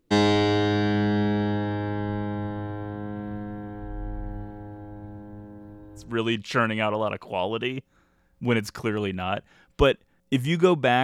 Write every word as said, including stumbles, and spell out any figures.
It's really churning out a lot of quality when it's clearly not. But if you go back